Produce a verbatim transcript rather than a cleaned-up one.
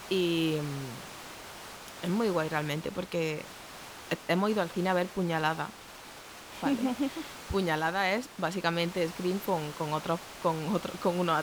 Y es muy guay realmente porque hemos ido al cine a ver Puñalada. Vale. Puñalada es básicamente Scream con, con, otros, con, otro, con unos